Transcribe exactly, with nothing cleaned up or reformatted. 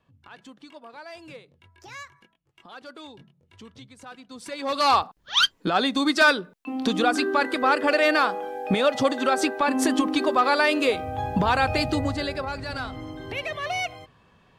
आज चुटकी को भगा लाएंगे। क्या? हाँ छोटू, चुटकी की शादी तुझसे ही होगा। लाली तू भी चल, तू जुरासिक पार्क के बाहर खड़े रहना, मैं और छोटू जुरासिक पार्क से चुटकी को भगा लाएंगे। बाहर आते ही तू मुझे लेके भाग जाना। ठीक है मालिक।